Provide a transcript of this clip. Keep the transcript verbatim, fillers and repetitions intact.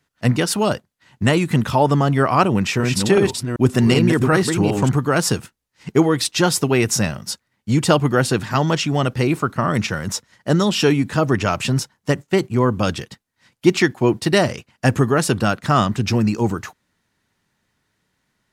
And guess what? Now you can call them on your auto insurance too with the Name Your Price tool from Progressive. It works just the way it sounds. You tell Progressive how much you want to pay for car insurance, and they'll show you coverage options that fit your budget. Get your quote today at progressive dot com to join the over